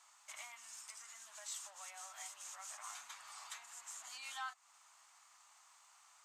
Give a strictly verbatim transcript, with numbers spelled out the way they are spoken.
And dip it in the vegetable oil and you rub it on. And you do not